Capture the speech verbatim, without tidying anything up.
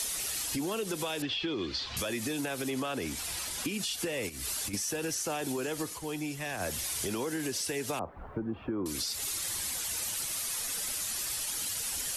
He wanted to buy the shoes, but he didn't have any money. Each day, he set aside whatever coin he had in order to save up for the shoes.